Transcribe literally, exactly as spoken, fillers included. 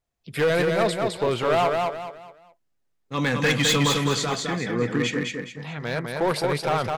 If you're anything else, we'll close her out. Oh, man, thank you so much for this opportunity. I really appreciate it. Yeah, man, of course, anytime.